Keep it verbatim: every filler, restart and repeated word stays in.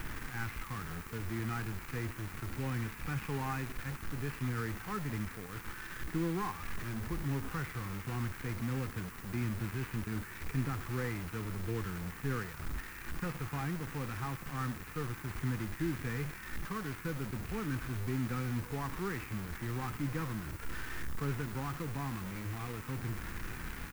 asked Carter, says the United States is deploying a specialized expeditionary targeting force to Iraq and put more pressure on Islamic State militants to be in position to conduct raids over the border in Syria. Testifying before the House Armed Services Committee Tuesday, Carter said the deployment is being done in cooperation with the Iraqi government. President Barack Obama, meanwhile, is hoping